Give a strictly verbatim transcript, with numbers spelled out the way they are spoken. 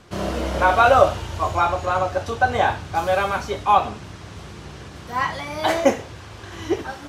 Kenapa lo? Kok kelamat-kelamat kejutan ya? Kamera masih on. Enggak, Le.